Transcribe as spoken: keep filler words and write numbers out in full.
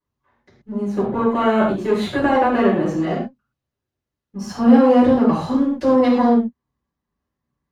ね、そこから一応宿題が出るんですね。それをやるのが本当にほん